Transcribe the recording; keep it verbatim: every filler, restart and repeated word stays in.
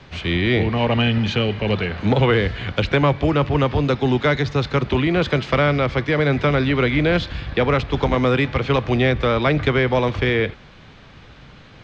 Sí. Una hora menys al pavater. Molt bé. Estem a punt, a punt, a punt de col·locar aquestes cartolines que ens faran efectivament entrar en el llibre Guinness. Ja veuràs tu com a Madrid per fer la punyeta. L'any que ve volen fer